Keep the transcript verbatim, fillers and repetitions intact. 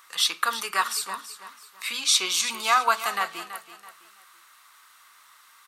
chez Comme des garçons, puis chez Junya Watanabe.